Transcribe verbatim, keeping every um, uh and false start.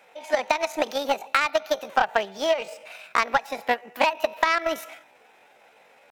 What Dennis McGee has advocated for for years, and which has prevented families